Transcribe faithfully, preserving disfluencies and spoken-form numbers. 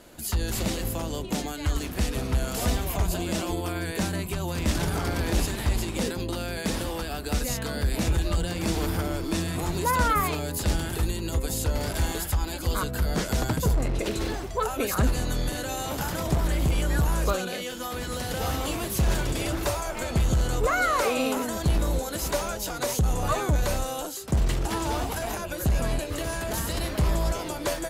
Tears only fall up on my newly painted nails. When I'm falling, you don't worry. Gotta get away in a hurry. It's an hazy getting blurred. The way I got a skirt. Even know that you were hurt, man. When we started flirting, didn't know for certain. It's time to close the curtains. I was stuck in the middle. I don't wanna hear your lies, but now you're going little. Even tearing me apart, rip me little by little. I don't even wanna start trying to show all your riddles. Oh, it happens every day. Sitting down on my memory.